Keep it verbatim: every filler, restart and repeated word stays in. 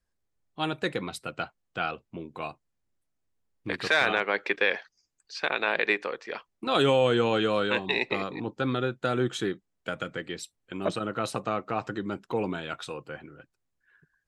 aina tekemässä tätä täällä munkaan. Niin Eikö tota... sä enää kaikki tee? Sä enää editoit ja... No joo, joo, joo, joo mutta, mutta en mä nyt täällä yksi tätä tekisi. En olisi ainakaan sata kaksikymmentäkolme jaksoa tehnyt.